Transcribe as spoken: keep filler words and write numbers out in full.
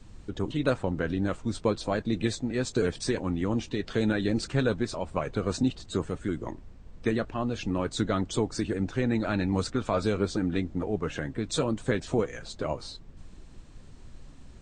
Torhüter vom Berliner Fußball-Zweitligisten erster F C Union steht Trainer Jens Keller bis auf Weiteres nicht zur Verfügung. Der japanische Neuzugang zog sich im Training einen Muskelfaserriss im linken Oberschenkel zu und fällt vorerst aus.